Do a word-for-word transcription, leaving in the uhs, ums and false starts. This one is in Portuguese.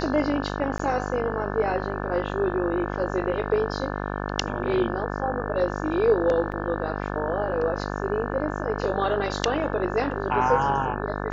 da gente pensar assim numa viagem para julho e fazer de repente, e não só no Brasil ou algum lugar fora, eu acho que seria interessante. Eu moro na Espanha, por exemplo, já pensou ah. se ia ser